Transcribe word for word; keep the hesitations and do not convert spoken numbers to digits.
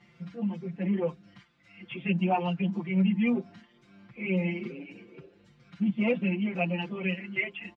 insomma in quel periodo ci sentivamo anche un pochino di più e mi chiese io da allenatore Lecce